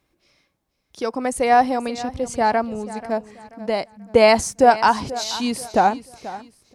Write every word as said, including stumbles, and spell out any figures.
que eu comecei a realmente apreciar a música de, desta artista.